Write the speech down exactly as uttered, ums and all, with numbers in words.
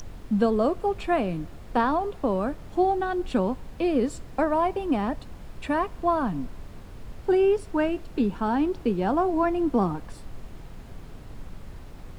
The local train bound for Honancho is arriving at track one. Please wait behind the yellow warning blocks.